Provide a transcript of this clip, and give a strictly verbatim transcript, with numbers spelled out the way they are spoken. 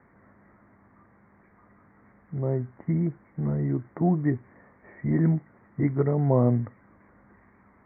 найти на ютубе фильм игроман